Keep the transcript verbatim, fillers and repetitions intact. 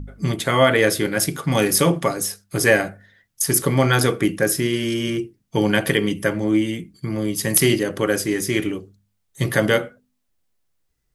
mucha variación así como de sopas. O sea, eso es como una sopita así o una cremita muy, muy sencilla, por así decirlo. En cambio,